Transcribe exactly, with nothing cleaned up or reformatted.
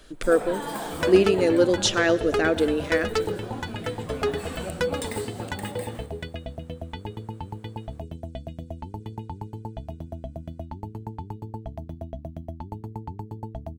Purple, leading a little child without any hat.